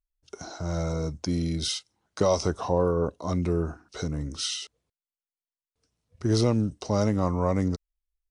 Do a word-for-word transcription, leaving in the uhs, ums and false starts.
had these gothic horror underpinnings. Because I'm planning on running